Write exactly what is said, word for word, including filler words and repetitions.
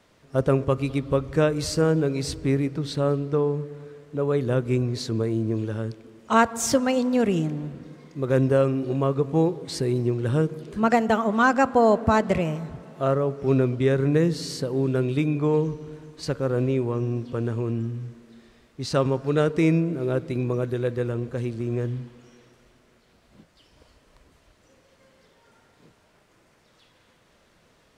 at ang pakikipagkaisa ng Espiritu Santo naway laging sumainyong lahat. At sumainyo rin. Magandang umaga po sa inyong lahat. Magandang umaga po, Padre. Araw po ng Biyernes sa unang linggo sa karaniwang panahon. Isama po natin ang ating mga daladalang kahilingan.